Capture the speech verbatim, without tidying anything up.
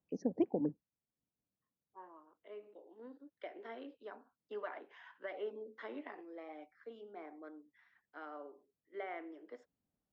cái sở thích của mình. Ờ, em cũng cảm thấy giống như vậy và em thấy rằng là khi mà mình, ờ, làm những cái s